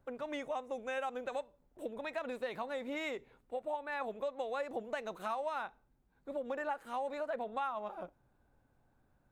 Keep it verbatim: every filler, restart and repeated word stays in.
มันก็มีความสุขในระดับหนึ่งแต่ว่าผมก็ไม่กล้าปฏิเสธเขาไงพี่เพราะพ่อแม่ผมก็บอกว่าผมแต่งกับเขาอะคือผมไม่ได้รักเขาพี่เข้าใจผมบ้างวะ